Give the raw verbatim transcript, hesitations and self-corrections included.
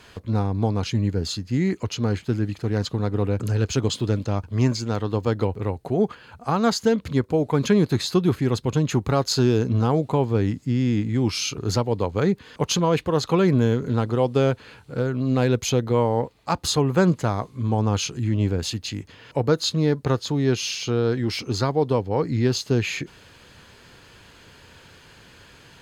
na Monash University. Otrzymałeś wtedy wiktoriańską nagrodę najlepszego studenta międzynarodowego roku, a następnie po ukończeniu tych studiów i rozpoczęciu pracy naukowej i już zawodowej otrzymałeś po raz kolejny nagrodę najlepszego absolwenta Monash University. Obecnie pracujesz już zawodowo i jesteś